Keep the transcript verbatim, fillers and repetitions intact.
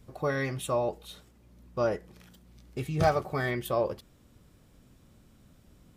aquarium salt, but if you have aquarium salt, it's